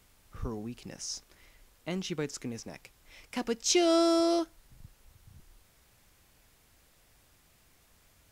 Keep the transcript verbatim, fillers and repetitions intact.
her weakness. And she bites Skinny's neck. Capucho!